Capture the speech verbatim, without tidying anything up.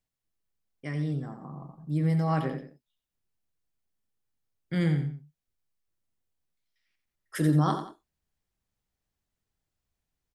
いや、いいなぁ。夢のある。うん。車。